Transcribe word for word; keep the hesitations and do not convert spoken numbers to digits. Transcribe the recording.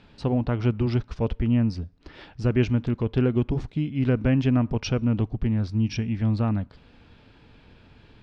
sobą także dużych kwot pieniędzy. Zabierzmy tylko tyle gotówki, ile będzie nam potrzebne do kupienia zniczy i wiązanek.